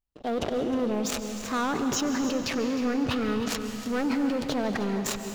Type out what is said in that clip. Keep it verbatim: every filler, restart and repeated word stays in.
eight eight meters, tall and two hundred twenty-one pounds, one hundred kilograms.